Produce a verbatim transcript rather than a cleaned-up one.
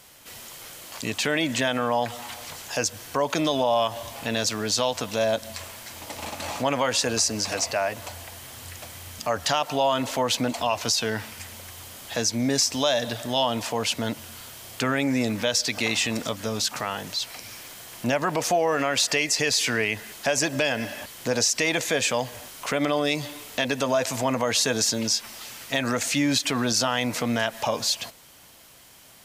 The Attorney General has broken the law, and as a result of that, one of our citizens has died. Our top law enforcement officer has misled law enforcement during the investigation of those crimes. Never before in our state's history has it been that a state official criminally ended the life of one of our citizens and refused to resign from that post.